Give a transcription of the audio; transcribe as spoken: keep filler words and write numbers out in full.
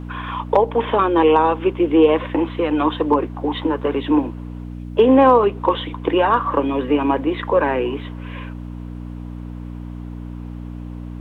όπου θα αναλάβει τη διεύθυνση ενός εμπορικού συνεταιρισμού. Είναι ο εικοσιτριάχρονος Διαμαντής Κοραής,